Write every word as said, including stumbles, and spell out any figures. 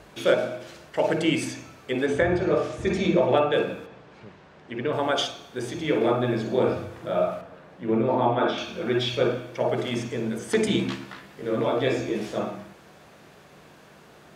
properties in the centre of the City of London. If you know how much the City of London is worth, uh, you will know how much the Richford properties in the city, you know, not just in some